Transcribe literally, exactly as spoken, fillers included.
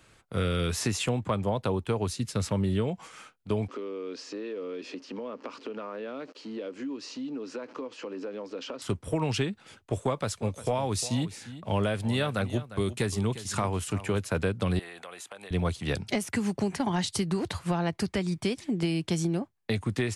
euh, cessions de points de vente à hauteur aussi de cinq cents millions. Donc euh, c'est euh, effectivement un partenariat qui a vu aussi nos accords sur les alliances d'achat se prolonger. Pourquoi ? Parce qu'on Parce croit qu'on aussi, aussi en l'avenir d'un groupe, d'un groupe Casino, Casino qui sera restructuré de sa dette dans les, dans les semaines et les mois qui viennent. Est-ce que vous comptez en racheter d'autres, voire la totalité des casinos ? Écoutez,